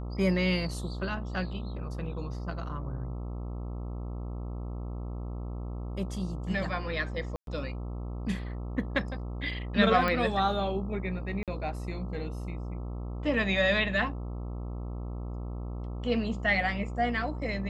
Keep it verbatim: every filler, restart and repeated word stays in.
Tiene su flash aquí, que no sé ni cómo se saca. Ah, bueno. Es chiquitita. Nos vamos a hacer fotos, ¿eh? No lo he probado aún porque no he tenido ocasión, pero sí, sí. Te lo digo de verdad. Que mi Instagram está en auge desde